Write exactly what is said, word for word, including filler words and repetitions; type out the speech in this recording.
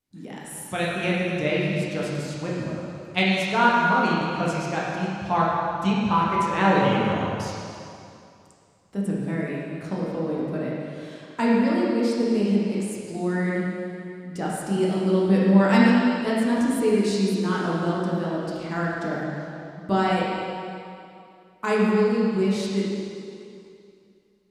Yes. But at the end of the day, he's just a swindler. And he's got money because he's got deep, par deep pockets and alligator arms. That's a very colorful way to put it. I really wish that they had explored Dusty a little bit more. I mean, that's not to say that she's not a well-developed character, but I really wish that